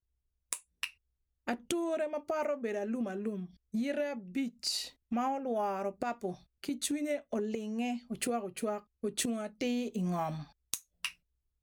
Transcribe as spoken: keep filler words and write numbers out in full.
Ature ma pote obedo alum alum yite abic ma olworo papo ki cwinye olinge ocwak ocwak ocung atir i ngom.